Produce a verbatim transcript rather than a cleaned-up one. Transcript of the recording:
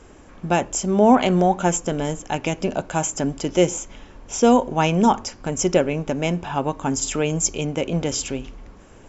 But more and more customers are getting accustomed to this, so why not, considering the manpower constraints in the industry?